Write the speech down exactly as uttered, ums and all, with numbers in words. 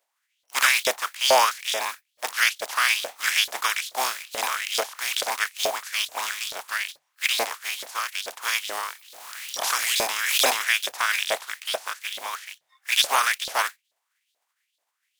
You don't get to pause and address the problem. You have to go to school. You know, your school doesn't get forward face when you leave the brain. You don't get face yourself as a twelve-year-old. So when you, when you have the time to actually process that emotion. And just what I like to try to